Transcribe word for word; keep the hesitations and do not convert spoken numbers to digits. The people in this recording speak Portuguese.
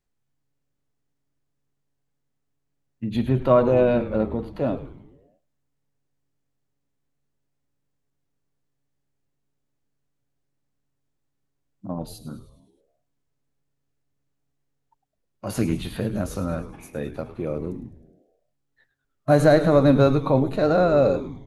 E de Vitória era quanto tempo? Nossa. Nossa, que diferença, né? Isso daí tá pior. Mas aí tava lembrando como que era.